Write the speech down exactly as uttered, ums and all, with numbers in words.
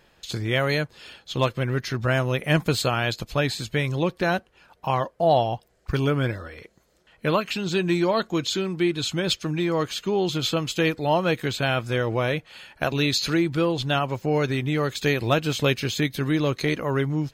to the area. Selectman Richard Bramley emphasized the places being looked at are all preliminary. Elections in New York would soon be dismissed from New York schools if some state lawmakers have their way. At least three bills now before the New York State Legislature seek to relocate or remove